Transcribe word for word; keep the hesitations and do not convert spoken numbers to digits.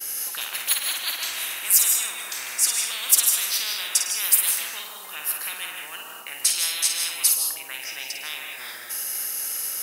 Okay. It's on you. So you are also to ensure that, yes, there are people who have come and gone, and T I T I was formed in nineteen ninety-nine.